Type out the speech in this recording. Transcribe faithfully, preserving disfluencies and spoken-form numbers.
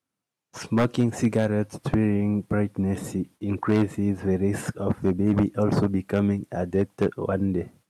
Smoking cigarettes during pregnancy increases the risk of the baby also becoming addicted one day.